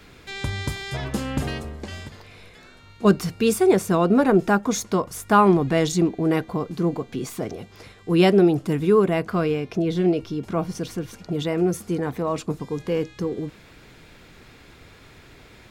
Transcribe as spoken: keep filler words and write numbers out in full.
Od pisanja se odmaram tako što stalno bežim u neko drugo pisanje. U jednom intervjuu rekao je književnik i profesor srpske književnosti na Filološkom fakultetu u